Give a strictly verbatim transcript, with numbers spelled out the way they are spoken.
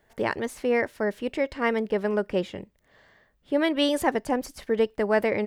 the atmosphere for a future time and given location. Human beings have attempted to predict the weather in